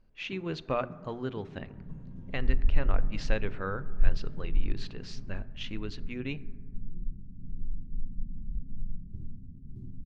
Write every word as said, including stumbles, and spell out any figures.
She was but a little thing, and it cannot be said of her, as of Lady Eustace, that she was a beauty.